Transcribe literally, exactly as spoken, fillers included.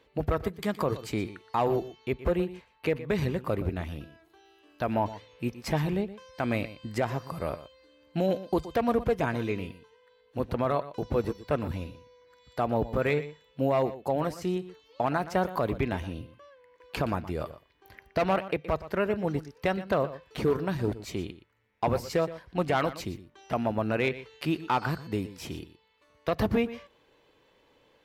ମୁଁ ପ୍ରତିଜ୍ଞା କରୁଛି ଆଉ ଏପରି କେବେ ହେଲେ କରିବି ନାହିଁ। ତମ ଇଚ୍ଛା ହେଲେ ତମେ ଯାହା କର। ମୁଁ ଉତ୍ତମ ରୂପେ ଜାଣିଲିଣି ମୁଁ ତୁମର ଉପଯୁକ୍ତ ନୁହେଁ। ତମ ଉପରେ ମୁଁ ଆଉ କୌଣସି ଅନାଚାର କରିବି ନାହିଁ। କ୍ଷମା ଦିଅ। ତମର ଏ ପତ୍ରରେ ମୁଁ ନିତ୍ୟାନ୍ତ କ୍ଷୁର୍ଣ୍ଣ ହେଉଛି। ଅବଶ୍ୟ ମୁଁ ଜାଣୁଛି ତମ ମନରେ କି ଆଘାତ ଦେଇଛି, ତଥାପି